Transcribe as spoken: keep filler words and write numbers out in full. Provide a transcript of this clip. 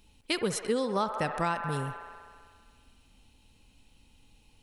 It was ill luck that brought me.